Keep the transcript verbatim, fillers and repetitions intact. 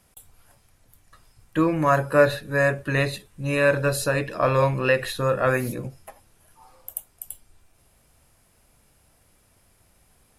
Two markers were placed near the site along Lakeshore Avenue.